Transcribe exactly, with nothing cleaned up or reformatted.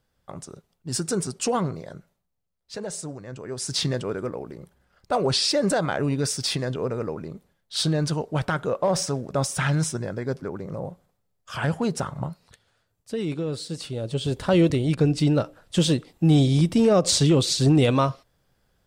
房子，你是正值壮年，现在十五年左右十七年左右的一个楼龄，但我现在买入一个十七年左右的一个楼龄，十年之后哇大哥二十五到三十年的一个楼龄了哦，还会涨吗？这一个事情啊，就是它有点一根筋了，就是你一定要持有十年吗？